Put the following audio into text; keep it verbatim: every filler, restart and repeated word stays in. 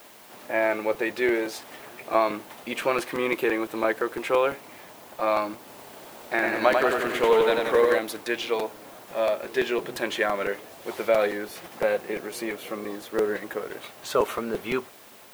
and what they do is um, each one is communicating with the microcontroller, um, and the microcontroller then programs a digital uh, a digital potentiometer with the values that it receives from these rotary encoders. So from the view